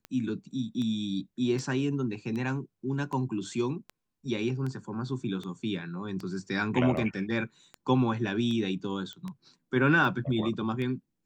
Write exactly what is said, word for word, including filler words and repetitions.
y, lo, y, y, y es ahí en donde generan una conclusión y ahí es donde se forma su filosofía, ¿no? Entonces te dan como claro. que entender cómo es la vida y todo eso, ¿no? Pero nada, pues Miguelito, más bien